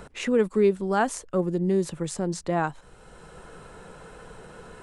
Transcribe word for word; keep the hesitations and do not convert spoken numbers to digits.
She would have grieved less over the news of her son's death.